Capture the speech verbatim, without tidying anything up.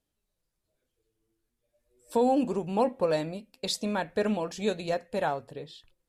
Fou un grup molt polèmic, estimat per molts i odiat per altres.